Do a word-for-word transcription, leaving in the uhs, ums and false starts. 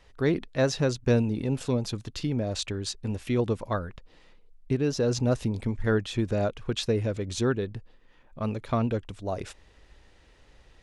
Great as has been the influence of the tea masters in the field of art, it is as nothing compared to that which they have exerted on the conduct of life.